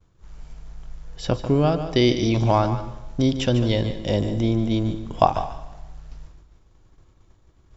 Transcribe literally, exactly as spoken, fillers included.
Sakura Teng Ying Hua Lee Cheng Yan and Linn in Hua